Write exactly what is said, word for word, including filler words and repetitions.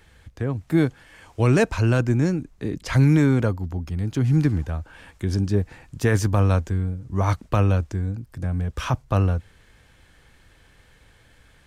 돼요. 그 원래 발라드는 장르라고 보기는 좀 힘듭니다. 그래서 이제 재즈 발라드, 락 발라드, 그다음에 팝 발라드